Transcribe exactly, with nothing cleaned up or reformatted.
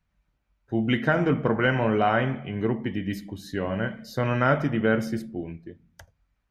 Pubblicando il problema online in gruppi di discussione, sono nati diversi spunti.